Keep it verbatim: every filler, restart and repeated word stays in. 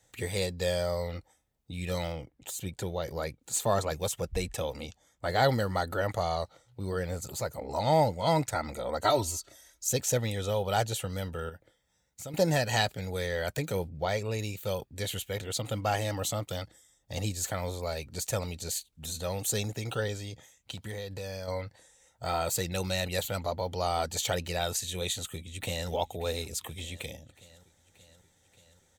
your head down. You don't speak to white, like, as far as, like, what's what they told me. Like, I remember my grandpa, we were in, it was like a long, long time ago. Like, I was six, seven years old, but I just remember something had happened where I think a white lady felt disrespected or something by him or something. And he just kind of was like, just telling me, just, just don't say anything crazy. Keep your head down. Uh, say no, ma'am, yes, ma'am, blah, blah, blah. Just try to get out of the situation as quick as you can. Walk away as quick as you can.